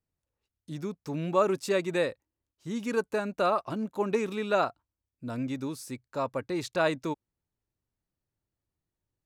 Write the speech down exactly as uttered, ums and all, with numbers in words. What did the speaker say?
ಇದು ತುಂಬಾ ರುಚ್ಯಾಗಿದೆ! ಹೀಗಿರತ್ತೆ ಅಂತ ಅನ್ಕೊಂಡೇ ಇರ್ಲಿಲ್ಲ. ನಂಗಿದು ಸಿಕ್ಕಾಪಟ್ಟೆ ಇಷ್ಟ ಆಯ್ತು.